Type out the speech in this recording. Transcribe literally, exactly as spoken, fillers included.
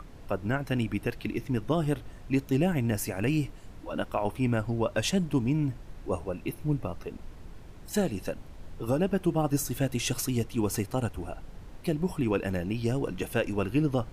قد نعتني بترك الإثم الظاهر لاطلاع الناس عليه ونقع فيما هو أشد منه وهو الإثم الباطن. ثالثا، غلبة بعض الصفات الشخصية وسيطرتها كالبخل والأنانية والجفاء والغلظة